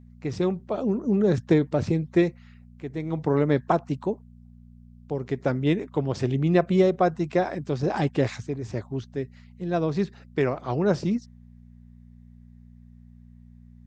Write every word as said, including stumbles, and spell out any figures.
que sea un, un, un este, paciente que tenga un problema hepático, porque también como se elimina vía hepática, entonces hay que hacer ese ajuste en la dosis, pero aún así